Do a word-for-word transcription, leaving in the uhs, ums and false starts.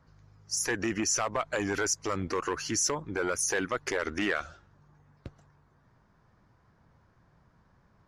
se divisaba el resplandor rojizo de la selva que ardía.